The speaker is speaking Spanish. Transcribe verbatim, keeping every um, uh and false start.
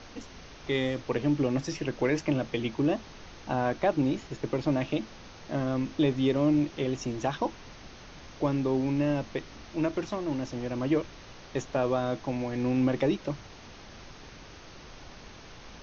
que, por ejemplo, no sé si recuerdas que en la película a Katniss, este personaje, um, le dieron el sinsajo cuando una, pe- una persona, una señora mayor, estaba como en un mercadito.